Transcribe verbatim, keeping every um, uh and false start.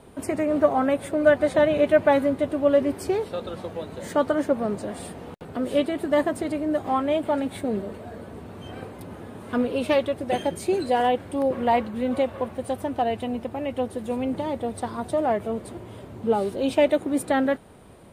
এটা কিন্তু অনেক সুন্দর একটা শাড়ি, এটার প্রাইসিংটা একটু বলে দিচ্ছি, সতেরোশো পঞ্চাশ। আমি এটা একটু দেখাচ্ছি, এটা কিন্তু অনেক অনেক সুন্দর। আমি এই শাড়িটা একটু দেখাচ্ছি, যারা একটু লাইট গ্রিন টাইপ করতে চাচ্ছেন তারা এটা নিতে পারেন। এটা হচ্ছে জমিনটা, এটা হচ্ছে আঁচল, আর এটা হচ্ছে ব্লাউজ। এই শাড়িটা খুবই স্ট্যান্ডার্ড।